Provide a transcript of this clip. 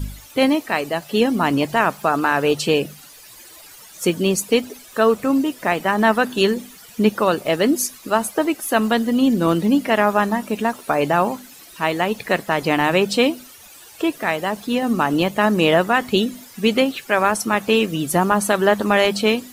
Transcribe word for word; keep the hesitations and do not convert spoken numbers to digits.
તેને કાયદાકીય માન્યતા આપવામાં આવે છે. સિડની સ્થિત કૌટુંબિક કાયદાના વકીલ નિકોલ એવન્સ વાસ્તવિક સંબંધની નોંધણી કરાવવાના કેટલાક ફાયદાઓ હાઇલાઇટ કરતા જણાવે છે કે કાયદાકીય માન્યતા મેળવવાથી વિદેશ પ્રવાસ માટે વિઝામાં સવલત મળે છે,